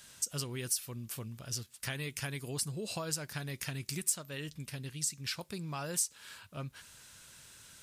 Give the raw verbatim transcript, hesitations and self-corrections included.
Also jetzt von, von, also keine, keine großen Hochhäuser, keine, keine Glitzerwelten, keine riesigen Shopping-Malls. Ähm,